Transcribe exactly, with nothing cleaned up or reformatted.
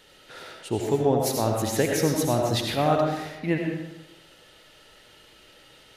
so fünfundzwanzig, sechsundzwanzig Grad. In den